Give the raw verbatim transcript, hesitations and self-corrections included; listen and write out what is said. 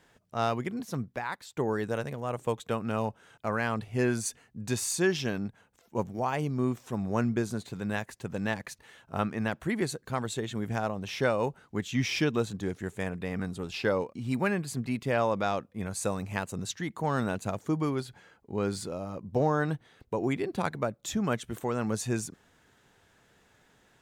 Uh, we get into some backstory that I think a lot of folks don't know around his decision of why he moved from one business to the next to the next. Um, in that previous conversation we've had on the show, which you should listen to if you're a fan of Damon's or the show, he went into some detail about, you know, selling hats on the street corner, and that's how FUBU was was uh, born. But what we didn't talk about too much before then was his